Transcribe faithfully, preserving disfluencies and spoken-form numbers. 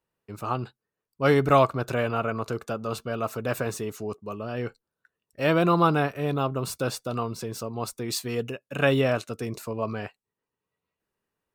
För han var ju i bråk med tränaren och tyckte att de spelar för defensiv fotboll. Och är ju, även om han är en av de största någonsin så måste ju svid rejält att inte få vara med.